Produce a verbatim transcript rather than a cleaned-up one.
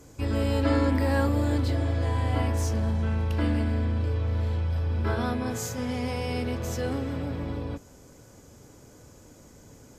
Little girl, would you like some candy? Mama said it's so